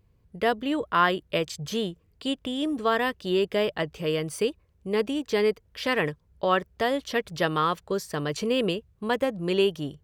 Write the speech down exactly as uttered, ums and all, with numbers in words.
W I H G की team द्वारा किए गए अध्ययन से नदी जनित क्षरण और तलछट जमाव को समझने में मदद मिलेगी।